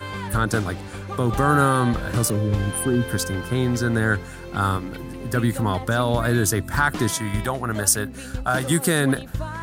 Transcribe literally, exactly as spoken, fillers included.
content like Bo Burnham, Hillsong Free, Christine Cane's in there, um, W. Kamau Bell. It is a packed issue. You don't want to miss it. Uh, you can